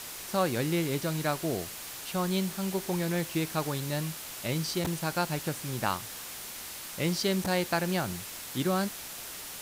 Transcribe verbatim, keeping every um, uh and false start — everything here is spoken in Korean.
열릴 예정이라고 현인 한국 공연을 기획하고 있는 엔씨엠사가 밝혔습니다. 엔씨엠사에 따르면 이러한